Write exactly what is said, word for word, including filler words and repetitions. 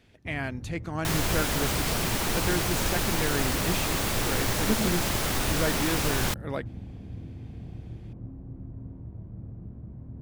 and take on new characteristics. But there's this secondary issue, right? So mm-hmm. these, these ideas are, are like